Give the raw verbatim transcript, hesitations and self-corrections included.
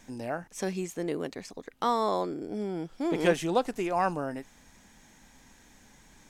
in there. So he's the new Winter Soldier. Oh. Mm-hmm. Because you look at the armor and it